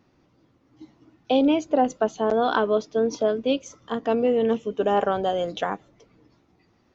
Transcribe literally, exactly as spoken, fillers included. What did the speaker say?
En es traspasado a Boston Celtics a cambio de una futura ronda del draft.